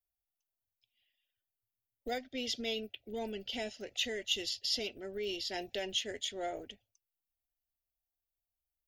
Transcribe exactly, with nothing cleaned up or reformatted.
Rugby's main Roman Catholic church is Saint Mary's on Dunchurch Road.